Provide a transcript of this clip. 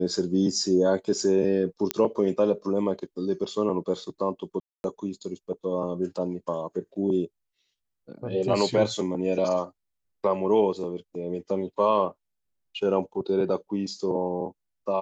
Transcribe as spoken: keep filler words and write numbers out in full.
nei servizi, anche se purtroppo in Italia il problema è che le persone hanno perso tanto potere d'acquisto rispetto a vent'anni fa, per cui eh, l'hanno perso in maniera clamorosa, perché vent'anni fa c'era un potere d'acquisto tale